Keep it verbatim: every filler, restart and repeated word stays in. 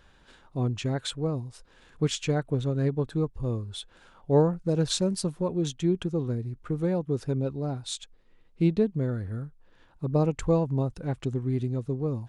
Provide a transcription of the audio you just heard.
on Jack's wealth, which Jack was unable to oppose, or that a sense of what was due to the lady prevailed with him at last. He did marry her, about a twelvemonth after the reading of the will.